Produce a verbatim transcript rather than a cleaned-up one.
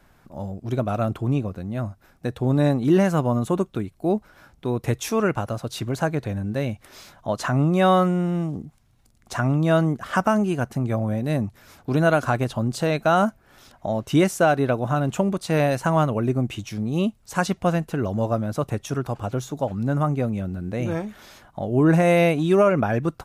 어, 우리가 말하는 돈이거든요. 근데 돈은 일해서 버는 소득도 있고 또 대출을 받아서 집을 사게 되는데 어, 작년 작년 하반기 같은 경우에는 우리나라 가계 전체가 어, 디에스알이라고 하는 총부채 상환 원리금 비중이 사십 퍼센트를 넘어가면서 대출을 더 받을 수가 없는 환경이었는데 네. 어, 올해 일월 말부터